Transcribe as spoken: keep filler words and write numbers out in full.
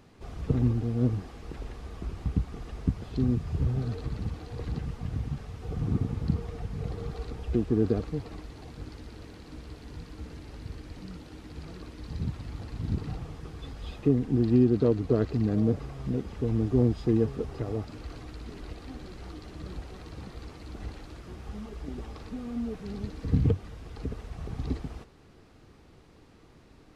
And uh, she's uh, speaking to the devil. Review the dog's back, and then the next one we'll go and see if at Tower.